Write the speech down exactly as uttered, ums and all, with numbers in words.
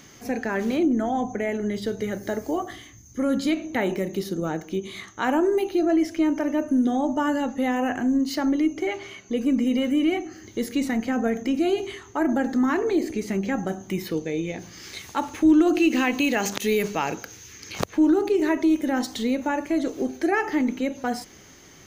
सरकार ने नौ अप्रैल उन्नीस सौ तिहत्तर को प्रोजेक्ट टाइगर की शुरुआत की। आरंभ में केवल इसके अंतर्गत नौ बाघ अभयारण्य सम्मिलित थे, लेकिन धीरे धीरे इसकी संख्या बढ़ती गई और वर्तमान में इसकी संख्या बत्तीस हो गई है। अब फूलों की घाटी राष्ट्रीय पार्क। फूलों की घाटी एक राष्ट्रीय पार्क है जो उत्तराखंड के पश्चिम